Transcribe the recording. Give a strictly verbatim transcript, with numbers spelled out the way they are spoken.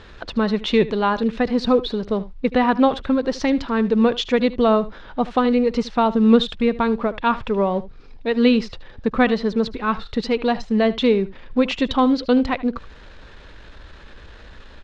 That might have cheered the lad and fed his hopes a little, if there had not come at the same time the much-dreaded blow of finding that his father must be a bankrupt after all. At least, the creditors must be asked to take less than their due, which to Tom's untechnical